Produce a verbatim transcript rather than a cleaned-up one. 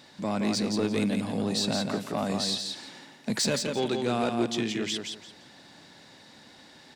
bodies a living and holy sacrifice, acceptable to God, which is your